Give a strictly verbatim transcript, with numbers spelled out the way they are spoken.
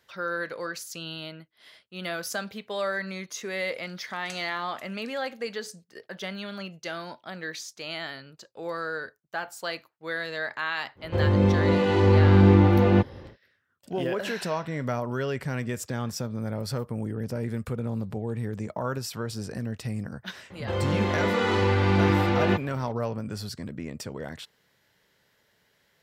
heard or seen. You know, some people are new to it and trying it out, and maybe like they just genuinely don't understand, or that's like where they're at in that journey. Yeah. Well, yeah. What you're talking about really kind of gets down to something that I was hoping we were, I even put it on the board here, the artist versus entertainer. Yeah. Do you ever, I didn't know how relevant this was going to be until we actually